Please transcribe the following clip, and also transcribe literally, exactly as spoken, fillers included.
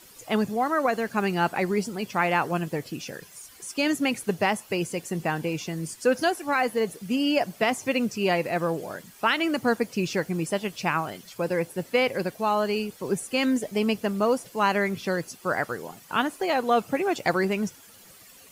And with warmer weather coming up, I recently tried out one of their t-shirts. Skims makes the best basics and foundations, so it's no surprise that it's the best fitting tee I've ever worn. Finding the perfect t-shirt can be such a challenge, whether it's the fit or the quality, but with Skims, they make the most flattering shirts for everyone. Honestly, I love pretty much everything